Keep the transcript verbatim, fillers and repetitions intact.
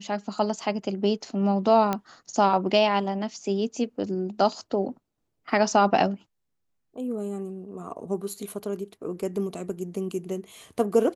مش عارفة أخلص حاجة البيت، فالموضوع صعب، جاي على نفسيتي بالضغط وحاجة صعبة قوي. ايوه يعني، ما هو بصي الفتره دي بتبقى بجد متعبه جدا جدا. طب جربتي